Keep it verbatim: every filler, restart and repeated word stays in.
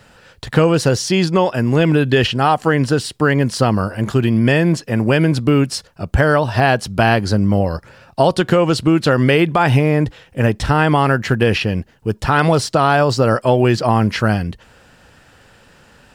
Tecovas has seasonal and limited edition offerings this spring and summer, including men's and women's boots, apparel, hats, bags, and more. All Tecovas boots are made by hand in a time-honored tradition with timeless styles that are always on trend.